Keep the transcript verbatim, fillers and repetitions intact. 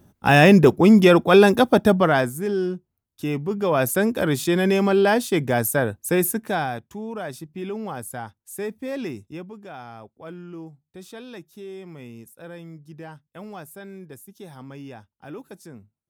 A yayin da ƙungiyar ƙwallon ƙafa ta Brazil ke buga wasan ƙarshe na neman lashe gasar, sai suka tura shi filin wasa, sai Pele ya buga ƙwallo ta shallake mai tsaron gida ‘yan wasan da suke hamayya. A lokacin,